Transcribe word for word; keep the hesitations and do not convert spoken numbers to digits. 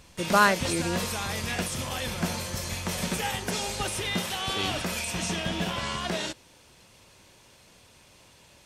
Goodbye, beauty.